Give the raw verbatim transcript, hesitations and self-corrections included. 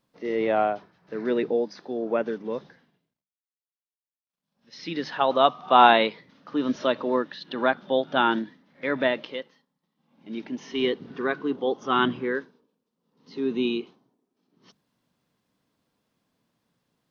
the, uh, the really old school weathered look. The seat is held up by Cleveland CycleWorks direct bolt-on airbag kit, and you can see it directly bolts on here to the